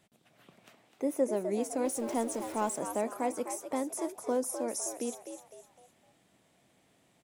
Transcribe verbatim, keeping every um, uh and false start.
This is a resource-intensive process that requires expensive closed-source speed.